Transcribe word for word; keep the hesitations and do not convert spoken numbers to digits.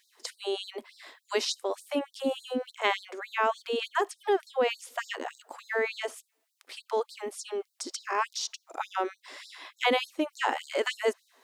between wishful thinking and reality. And that's one of the ways that Aquarius people can seem detached. Um, and I think that that is